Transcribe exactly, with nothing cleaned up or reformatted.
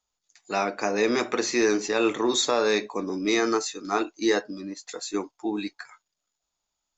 La Academia Presidencial Rusa de Economía Nacional y Administración Pública.